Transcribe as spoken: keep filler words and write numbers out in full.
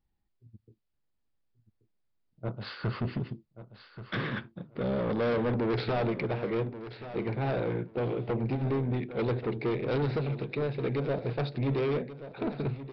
انت والله برضه بيشرح لي كده حاجات. يا جماعة طب طب نجيب منين دي؟ اقول لك تركيا، انا مسافر تركيا عشان اجيبها، ما ينفعش تجيب ايه.